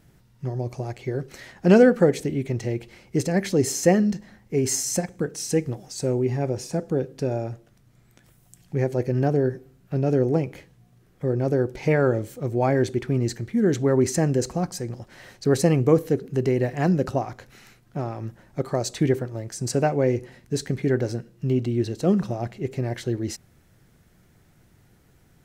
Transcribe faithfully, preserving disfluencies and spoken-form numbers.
normal clock here. Another approach that you can take is to actually send a separate signal. So we have a separate, uh, we have like another, another link or another pair of, of wires between these computers where we send this clock signal. So we're sending both the, the data and the clock um, across two different links. And so that way this computer doesn't need to use its own clock. It can actually reset.